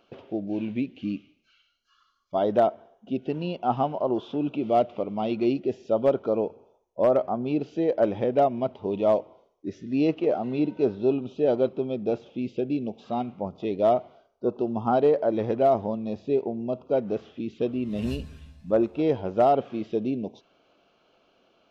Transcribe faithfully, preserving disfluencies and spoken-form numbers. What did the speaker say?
कबूल भी की। फायदा, कितनी अहम और उसूल की बात फरमाई गई कि सब्र करो और अमीर से अलहदा मत हो जाओ, इसलिए कि अमीर के जुल्म से अगर तुम्हें दस फीसदी नुकसान पहुँचेगा तो तुम्हारे अलहदा होने से उम्मत का दस फीसदी नहीं बल्कि हज़ार फीसदी नुकसान